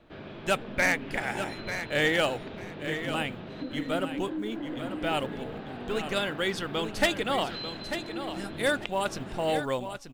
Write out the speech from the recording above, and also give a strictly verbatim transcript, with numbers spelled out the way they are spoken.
The bad guy. The bad guy. Hey, yo. Hey, yo. Lang, you better put me in a battle pool. Billy Gunn and Razor Ramon taking on. Taking on. Eric Watts and Paul Roma.